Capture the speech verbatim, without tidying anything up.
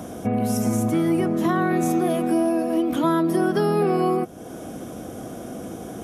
Used to steal your parents' liquor and climb to the